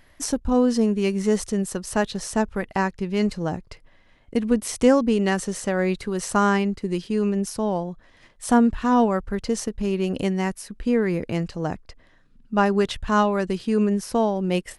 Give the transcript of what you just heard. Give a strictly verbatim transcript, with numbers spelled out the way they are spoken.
Supposing the existence of such a separate active intellect, it would still be necessary to assign to the human soul some power participating in that superior intellect, by which power the human soul makes